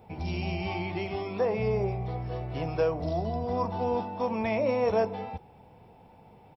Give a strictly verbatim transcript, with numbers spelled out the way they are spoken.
ஈடில்லையே இந்த ஊர் பூக்கும் நேரத்தில்